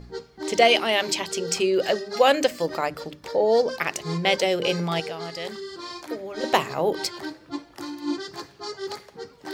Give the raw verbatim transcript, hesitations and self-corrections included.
Today I am chatting to a wonderful guy called Paul at Meadow in My Garden, all about